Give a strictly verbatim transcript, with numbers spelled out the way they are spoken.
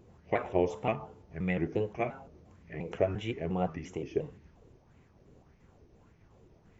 White House Park, American Club, and Kranji M R T Station.